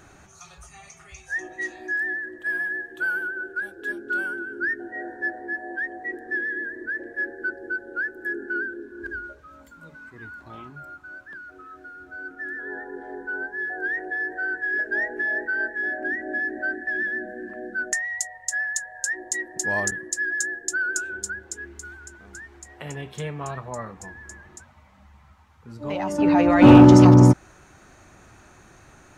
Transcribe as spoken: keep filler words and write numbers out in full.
Water. And it came out horrible. They ask you how you are, you just have to